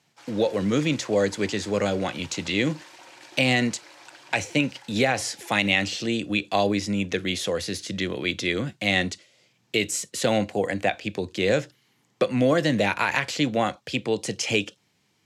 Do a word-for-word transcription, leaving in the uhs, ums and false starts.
what we're moving towards, which is what do I want you to do? And I think, yes, financially, we always need the resources to do what we do. And it's so important that people give. But more than that, I actually want people to take